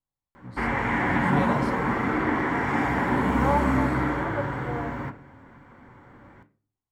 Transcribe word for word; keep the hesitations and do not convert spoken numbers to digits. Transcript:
No sé, ¿quisieras? No, no, no, porque